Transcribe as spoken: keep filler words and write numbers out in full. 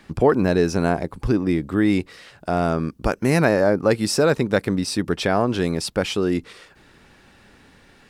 important that is, and I completely agree. Um, but man, I, I, like you said, I think that can be super challenging, especially